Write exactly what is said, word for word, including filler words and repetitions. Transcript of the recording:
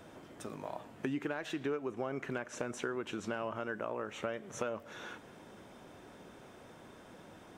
to them all. But you can actually do it with one Kinect sensor, which is now one hundred dollars, right? So